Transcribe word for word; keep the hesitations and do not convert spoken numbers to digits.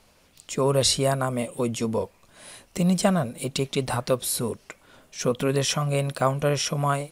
চৌরাশিয়া নামে ওই যুবক। তিনি জানান, এটি একটি ধাতব স্যুট। শত্রুদের সঙ্গে এনকাউন্টারের সময়